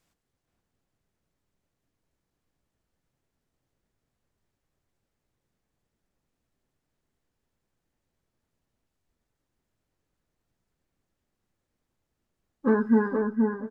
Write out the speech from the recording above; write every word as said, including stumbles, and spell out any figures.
嗯哼嗯哼。